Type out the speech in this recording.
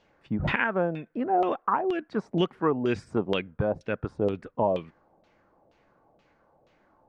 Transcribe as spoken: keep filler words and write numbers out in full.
If you haven't, you know, I would just look for lists of like best episodes of